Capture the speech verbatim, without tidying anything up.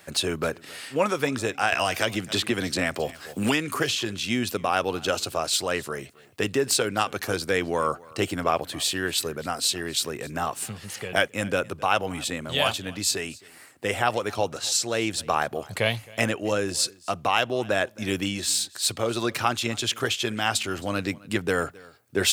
too. But one of the things that I like, I give just give an example. When Christians used the Bible to justify slavery, they did so not because they were taking the Bible too seriously, but not seriously enough. That's good. At, in the, the Bible Museum in yeah. Washington, D C, they have what they call the Slave's Bible. Okay. And it was a Bible that, you know, these supposedly conscientious Christian masters wanted to give their their